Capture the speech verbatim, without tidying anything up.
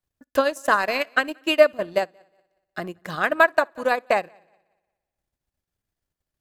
थंय सारें आनी किडे भल्ल्यात, आनी घाण मारता पुराय टॅर्र.